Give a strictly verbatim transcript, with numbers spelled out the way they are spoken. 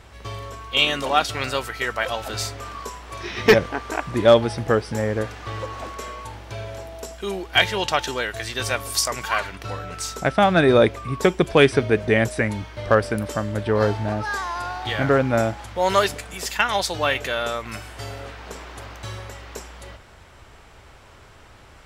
And the last one is over here by Elvis. Yep, the Elvis impersonator. Who, actually we'll talk to later, because he does have some kind of importance. I found that he, like, he took the place of the dancing person from Majora's Mask. Yeah. Remember in the... Well, no, he's, he's kind of also like, um...